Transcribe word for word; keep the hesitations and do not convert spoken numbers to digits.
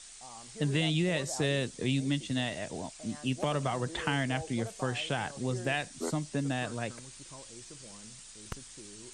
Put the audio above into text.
And then you had said, or you mentioned that well, you thought about retiring after your first shot. Was that something that, like, which we call A C E of one, A C E of two,